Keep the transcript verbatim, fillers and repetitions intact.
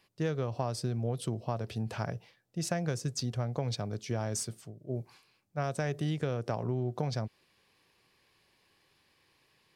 第二个的话是模组化的平台，第三个是集团共享的 G I S 服务。那在第一个导入共享